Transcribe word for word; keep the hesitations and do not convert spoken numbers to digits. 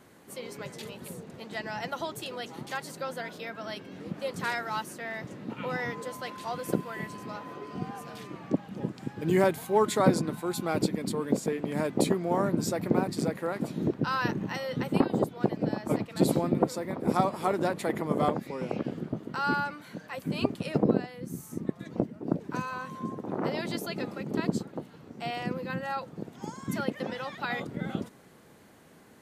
Say just my teammates in general, and the whole team, like not just girls that are here, but like the entire roster, or just like all the supporters as well. So. Cool. And you had four tries in the first match against Oregon State, and you had two more in the second match. Is that correct? Uh, I, I think it was just one in the oh, second. Just match. one in the second. How how did that try come about for you? Um, I think it was. Uh, I think it was just like a quick touch, and we got it out to like the middle part.